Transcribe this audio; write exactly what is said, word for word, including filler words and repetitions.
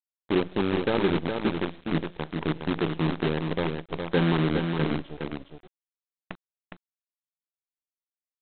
sulla sommità del Davide vestita, colpito sul piede, stemma nella vita.